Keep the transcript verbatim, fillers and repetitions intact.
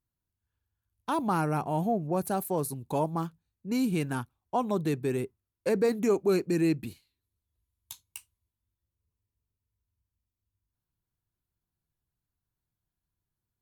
A maara ọhụm Waterfalls nke ọma n'ihi na ọ nọdebere ebe ndị okpu ekpere bi.